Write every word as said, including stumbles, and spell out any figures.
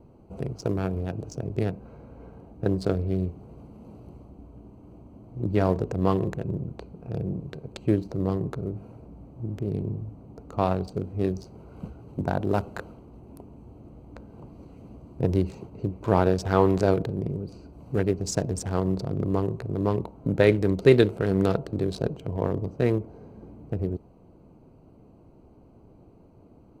Tỉnh Somalia beside and so he yelled at the monk and, and accused the monk of being the cause of his bad luck. And he, he brought his hounds out and he was ready to set his hounds on the monk, and the monk begged and pleaded for him not to do such a horrible thing, that he was